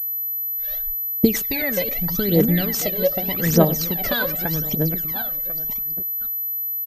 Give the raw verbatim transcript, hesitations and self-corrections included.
The experiment concluded no significant results would come from a